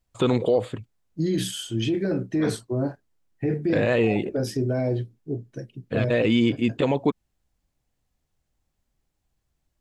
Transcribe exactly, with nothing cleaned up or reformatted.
Tá num cofre. Isso, gigantesco, né? É, Rebentou com e, a cidade. Puta que pariu. é, e, e tem uma